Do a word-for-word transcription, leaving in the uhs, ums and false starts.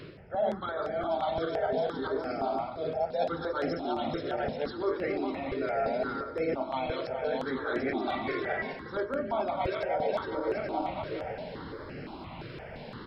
It's located in the state of Ohio. So it's by the high school.